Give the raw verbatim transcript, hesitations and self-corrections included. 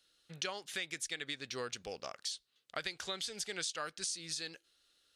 don't think it's going to be the Georgia Bulldogs. I think Clemson's going to start the season